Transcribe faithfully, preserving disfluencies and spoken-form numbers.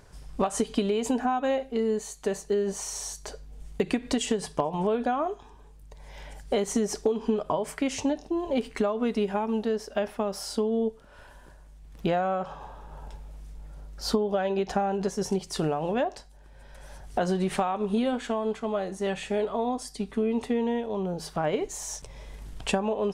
Was ich gelesen habe, ist, das ist ägyptisches Baumwollgarn. Es ist unten aufgeschnitten. Ich glaube, die haben das einfach so, ja, so reingetan, dass es nicht zu lang wird. Also die Farben hier schauen schon mal sehr schön aus, die Grüntöne und das Weiß. Schauen wir uns